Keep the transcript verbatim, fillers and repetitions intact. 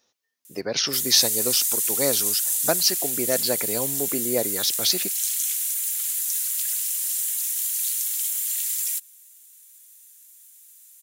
Diversos dissenyadors portuguesos van ser convidats a crear un mobiliari específic